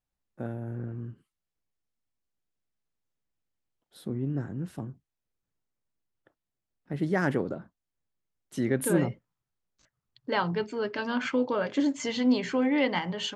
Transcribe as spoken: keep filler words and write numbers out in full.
嗯、呃，属于南方，还是亚洲的？几个字呢？对，两个字，刚刚说过了，就是其实你说越南的时